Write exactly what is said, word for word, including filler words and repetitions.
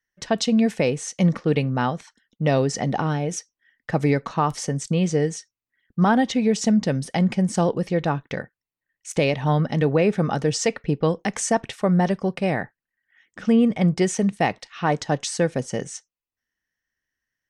touching your face, including mouth, nose, and eyes. Cover your coughs and sneezes. Monitor your symptoms and consult with your doctor. Stay at home and away from other sick people except for medical care. Clean and disinfect high-touch surfaces.